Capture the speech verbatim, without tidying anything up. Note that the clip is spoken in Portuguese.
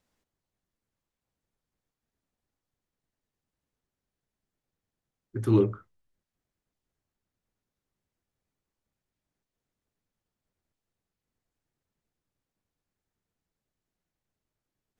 Muito louco.